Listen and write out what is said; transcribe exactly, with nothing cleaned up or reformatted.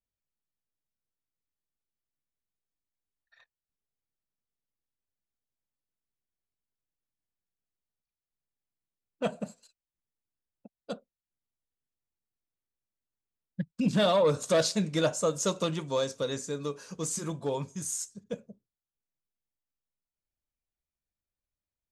Não, eu tô achando engraçado seu tom de voz, parecendo o Ciro Gomes.